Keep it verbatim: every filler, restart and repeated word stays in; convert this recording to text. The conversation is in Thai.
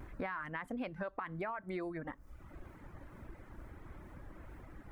อย่านะฉันเห็นเธอปั่นยอดวิวอยู่น่ะ